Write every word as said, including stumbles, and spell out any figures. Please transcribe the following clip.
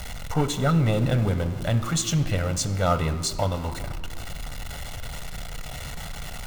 Put young men and women and Christian parents and guardians on the lookout.